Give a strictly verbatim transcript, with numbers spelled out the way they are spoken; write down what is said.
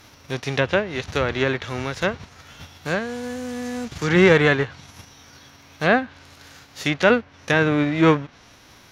यो तीनटा छ यस्तो हरियाली ठाउँमा छ ए पुरै हरियाली ए शीतल त्यहाँ यो